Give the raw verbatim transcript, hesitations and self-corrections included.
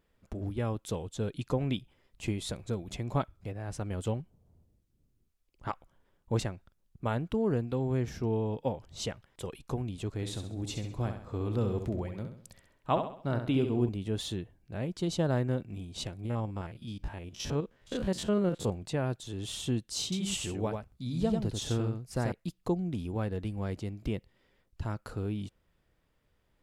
不要走这一公里去省这五千块，给大家三秒钟。好，我想蛮多人都会说，哦，想走一公里就可以省五千块，何乐而不为呢？好，那第二个问题就是，来，接下来呢，你想要买一台车，这台车呢总价值是七十万，一样的车在一公里外的另外一间店，它可以